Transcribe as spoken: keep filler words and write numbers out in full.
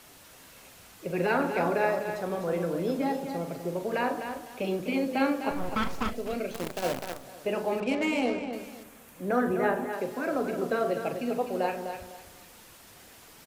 Es verdad que ahora escuchamos a Moreno Bonilla, escuchamos al Partido Popular, que intentan avanzar este buen resultado. Pero conviene no olvidar que fueron los diputados del Partido Popular